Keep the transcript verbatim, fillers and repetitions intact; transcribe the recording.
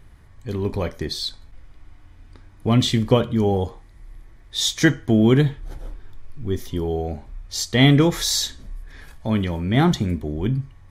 it'll look like this. Once you've got your strip board with your standoffs on your mounting board,